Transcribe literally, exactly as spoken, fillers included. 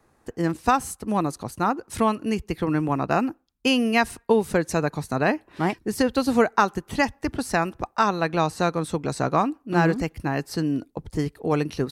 i en fast månadskostnad från nittio kronor i månaden. Inga oförutsedda kostnader. Nej. Dessutom så får du alltid trettio procent på alla glasögon och solglasögon när mm. du tecknar ett synoptik all inclusive